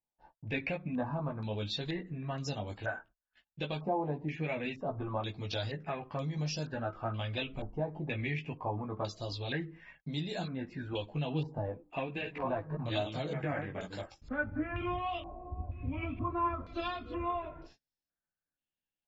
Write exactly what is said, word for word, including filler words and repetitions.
د کب نهه منومول شوې نمانځنه وکړه. د پکتیا ولایتي شورا رئیس عبدالمالک مجاهد او قومي مشر جنت خان منګل پکتیا کې د میشتو قومونو په استازولۍ ملي امنیتي ځواکونه وستایل او د کلک ملاتړ ډاډ یې ورکړ.